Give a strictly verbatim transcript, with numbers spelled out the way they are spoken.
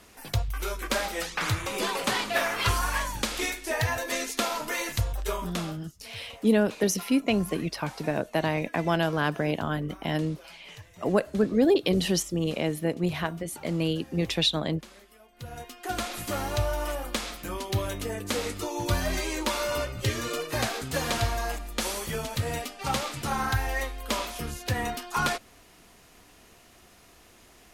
Mm. You know, there's a few things that you talked about that I, I want to elaborate on. And what, what really interests me is that we have this innate nutritional in-